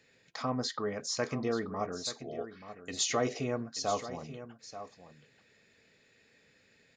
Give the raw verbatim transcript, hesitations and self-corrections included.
Thomas Grant Secondary Modern School in Streatham, South London.